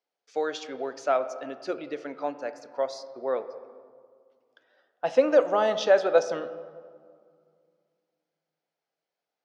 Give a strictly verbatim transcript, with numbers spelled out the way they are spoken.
forestry works out in a totally different context across the world. I think that Ryan shares with us some